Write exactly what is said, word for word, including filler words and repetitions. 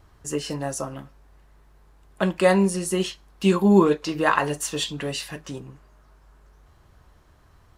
sich in der Sonne und gönnen Sie sich die Ruhe, die wir alle zwischendurch verdienen.